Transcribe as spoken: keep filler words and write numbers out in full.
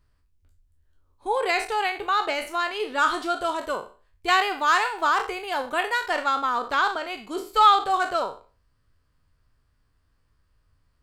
હું રેસ્ટોરન્ટમાં બેસવાની રાહ જોતો હતો ત્યારે વારંવાર તેની અવગણના કરવામાં આવતા મને ગુસ્સો આવતો હતો.